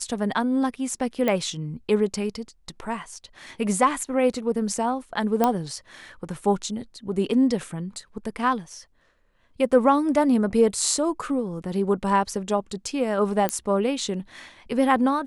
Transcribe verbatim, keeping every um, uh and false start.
of an unlucky speculation, irritated, depressed, exasperated with himself and with others, with the fortunate, with the indifferent, with the callous. Yet the wrong done him appeared so cruel that he would perhaps have dropped a tear over that spoliation if it had not